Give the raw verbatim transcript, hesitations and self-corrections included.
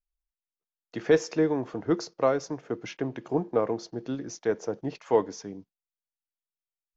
Die Festlegung von Höchstpreisen für bestimmte Grundnahrungsmittel ist derzeit nicht vorgesehen.